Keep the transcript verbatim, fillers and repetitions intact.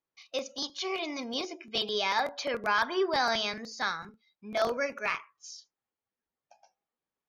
is featured in the music video to Robbie Williams' song "No Regrets".